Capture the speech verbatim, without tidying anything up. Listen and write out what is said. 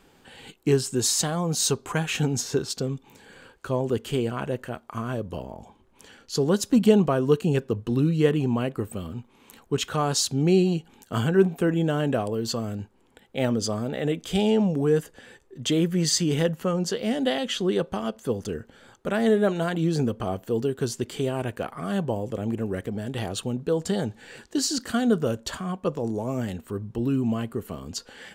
is the sound suppression system called a chaotic eyeball. So let's begin by looking at the Blue Yeti microphone, which cost me one hundred thirty-nine dollars on Amazon, and it came with J V C headphones and actually a pop filter. But I ended up not using the pop filter because the chaotic eyeball that I'm going to recommend has one built in. This is kind of the top of the line for Blue microphones.